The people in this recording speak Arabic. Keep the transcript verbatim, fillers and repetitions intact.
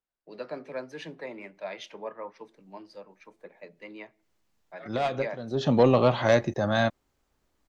وده كان ترانزيشن تاني، انت عشت بره وشفت المنظر وشفت الح- الدنيا، بعد كده لا ده رجعت. ترانزيشن بقول لك غير حياتي تمام.